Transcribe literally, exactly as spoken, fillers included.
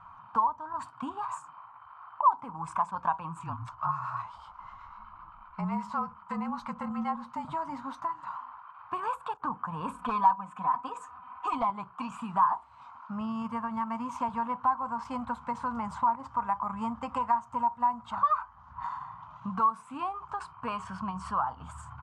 todos los días? ¿O te buscas otra pensión? Ay, en eso tenemos que terminar usted y yo disgustando. ¿Pero es que tú crees que el agua es gratis? ¿Y la electricidad? Mire, doña Mericia, yo le pago doscientos pesos mensuales por la corriente que gaste la plancha. Ah, doscientos pesos mensuales.